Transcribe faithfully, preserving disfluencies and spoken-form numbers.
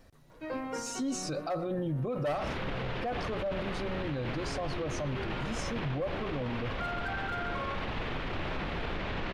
six avenue Baudard, quatre-vingt-douze mille deux cent soixante-dix Bois-Colombes